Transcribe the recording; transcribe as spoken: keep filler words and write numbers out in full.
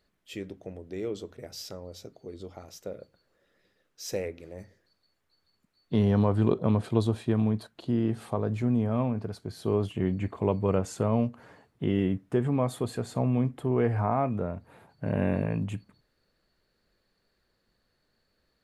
tido como Deus ou criação, essa coisa, o Rasta segue, né? E é uma, é uma filosofia muito que fala de união entre as pessoas, de, de colaboração, e teve uma associação muito errada é, de